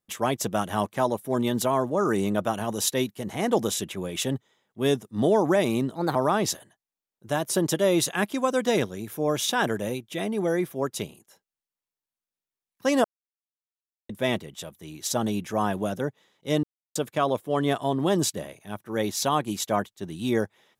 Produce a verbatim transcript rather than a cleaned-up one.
writes about how Californians are worrying about how the state can handle the situation with more rain on the horizon. That's in today's AccuWeather Daily for Saturday, January fourteenth. Cleanup advantage of the sunny, dry weather in parts of California on Wednesday after a soggy start to the year